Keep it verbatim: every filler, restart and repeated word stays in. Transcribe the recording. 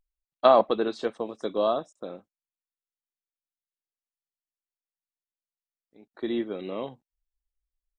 Ah, o Poderoso Chefão você gosta? Incrível, não?